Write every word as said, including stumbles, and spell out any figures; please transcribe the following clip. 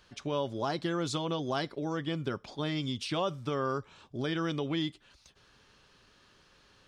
twelve, like Arizona, like Oregon, they're playing each other later in the week.